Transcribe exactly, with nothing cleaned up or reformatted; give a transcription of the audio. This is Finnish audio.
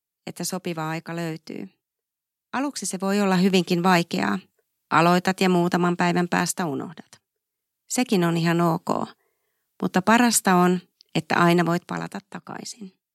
että sopiva aika löytyy. Aluksi se voi olla hyvinkin vaikeaa. Aloitat ja muutaman päivän päästä unohdat. Sekin on ihan ok, mutta parasta on, että aina voit palata takaisin.